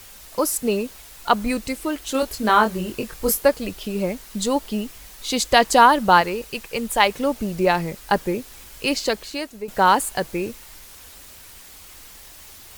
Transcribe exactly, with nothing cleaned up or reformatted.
ਉਸ ਨੇ a beautiful truth ਨਾਂ ਦੀ ਇੱਕ ਪੁਸਤਕ ਲਿਖੀ ਹੈ ਜੋ ਕਿ ਸ਼ਿਸ਼ਟਾਚਾਰ ਬਾਰੇ ਇੱਕ ਐਨਸਾਈਕਲੋਪੀਡੀਆ ਹੈ ਅਤੇ ਇਹ ਸ਼ਖਸੀਅਤ ਵਿਕਾਸ ਅਤੇ